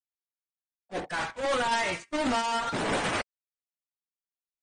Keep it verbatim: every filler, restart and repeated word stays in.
Coca-Cola, espuma.